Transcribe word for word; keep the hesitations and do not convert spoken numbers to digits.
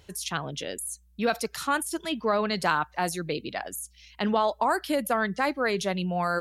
its challenges. You have to constantly grow and adapt as your baby does. And while our kids aren't diaper age anymore,